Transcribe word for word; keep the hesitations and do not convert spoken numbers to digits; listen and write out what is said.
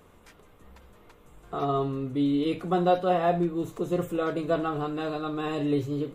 भी एक बंदा तो है भी उसको सिर्फ फ्लर्टिंग करना पसंद है, कहता मैं रिलेशनशिप